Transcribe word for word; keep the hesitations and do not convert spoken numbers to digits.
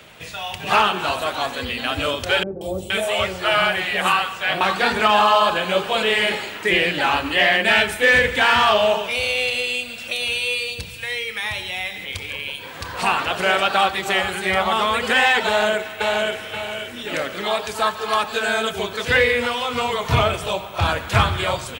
Han lasar kanten lilla nubben, sin snör i halsen. Man kan dra den upp och ner till landjärnens styrka och hink, hink, fly mig en hink. Han har prövat allting sen och ser vad han kräver. Gör tomat i saft och vatten eller fotogen och någon förstoppar kan vi också.